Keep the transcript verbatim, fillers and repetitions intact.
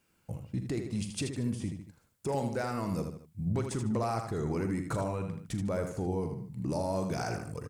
You take these chickens, you throw them down on the butcher block or whatever you call it, two by four log, I don't know what